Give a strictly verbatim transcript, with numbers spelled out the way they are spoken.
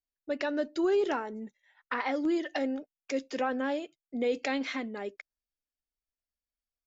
Mae ganddo ddwy ran a elwir yn gydrannau neu ganghennau.